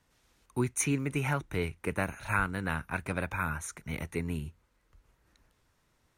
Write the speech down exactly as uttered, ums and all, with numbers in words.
Wyt ti'n mynd i helpu gyda'r rhan yna ar gyfer y Pasg neu ydyn ni?